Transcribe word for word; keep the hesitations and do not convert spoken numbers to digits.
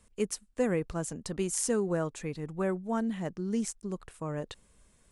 It's very pleasant to be so well treated where one had least looked for it.